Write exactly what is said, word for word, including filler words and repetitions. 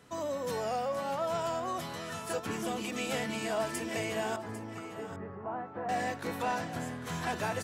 Ooh, oh, oh. So please don't give me any ultimatum. This is my sacrifice. I gotta